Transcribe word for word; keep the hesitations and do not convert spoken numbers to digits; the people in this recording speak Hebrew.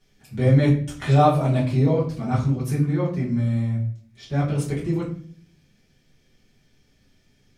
באמת קרב ענקיות, ואנחנו רוצים להיות עם שתי הפרספקטיבות